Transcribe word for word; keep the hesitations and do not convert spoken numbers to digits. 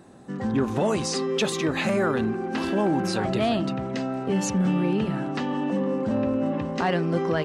Your voice, just your hair and clothes are different. My name is Maria. I don't look like